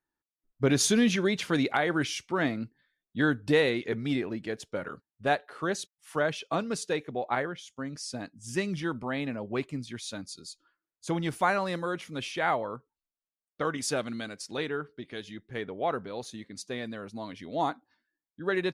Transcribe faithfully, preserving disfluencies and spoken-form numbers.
But as soon as you reach for the Irish Spring, your day immediately gets better. That crisp, fresh, unmistakable Irish Spring scent zings your brain and awakens your senses. So when you finally emerge from the shower, thirty-seven minutes later, because you pay the water bill so you can stay in there as long as you want, you're ready to